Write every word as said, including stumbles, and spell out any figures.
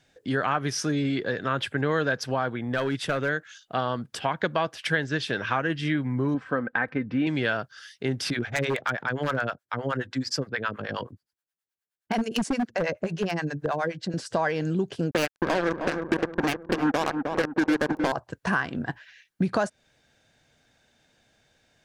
You're obviously an entrepreneur. That's why we know each other. Um, talk about the transition. How did you move from academia into, hey, I, I want to I want to do something on my own? And isn't, uh, again, the origin story and looking back over a lot of time, because